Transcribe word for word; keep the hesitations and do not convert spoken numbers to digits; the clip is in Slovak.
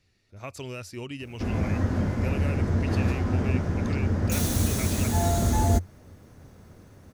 Hudson asi odíde, možno aj Telegramy kúpite, akože teraz